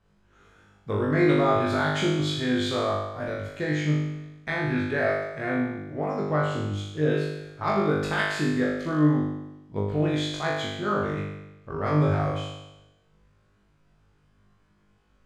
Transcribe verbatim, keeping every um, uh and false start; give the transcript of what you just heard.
The remain about his actions, his uh, identification, and his death. And one of the questions is, how did the taxi get through the police tight security around the house